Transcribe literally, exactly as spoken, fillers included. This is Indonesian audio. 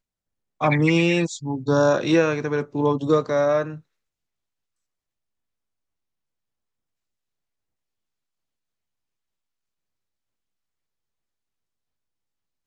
Amin, semoga iya kita balik pulau juga kan.